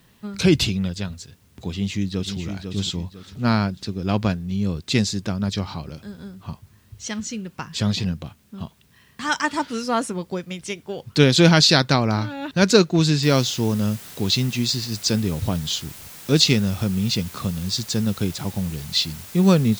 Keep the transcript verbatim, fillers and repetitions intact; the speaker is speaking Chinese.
可以停了这样子。果心区就出来就说，那这个老板你有见识到那就好了，嗯嗯，好，相信了吧，相信了吧，嗯、好。他啊，他不是说他什么鬼没见过，对，所以他吓到啦。嗯、那这个故事是要说呢，果心居士是真的有幻术，而且呢，很明显可能是真的可以操控人心，因为你